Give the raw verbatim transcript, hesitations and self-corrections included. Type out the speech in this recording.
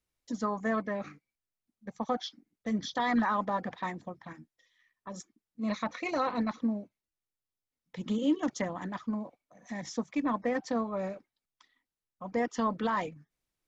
שזה עובר דרך לפחות בין שתיים לארבע אגפיים כל פעם. אז מלכתחילה אנחנו פגיעים יותר, אנחנו סופגים הרבה יותר, הרבה יותר בלאי.